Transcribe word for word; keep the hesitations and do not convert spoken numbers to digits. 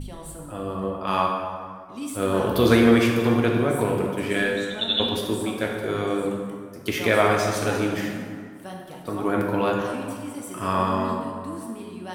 A o to zajímavější potom bude druhé kolo, protože kdo postoupí, tak ty těžké váhy se srazí už v tom druhém kole a